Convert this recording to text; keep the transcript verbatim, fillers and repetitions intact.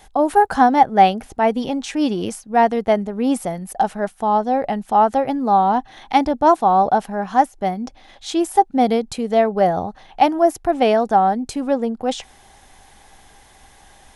overcome at length by the entreaties rather than the reasons of her father and father-in-law, and above all of her husband, she submitted to their will, and was prevailed on to relinquish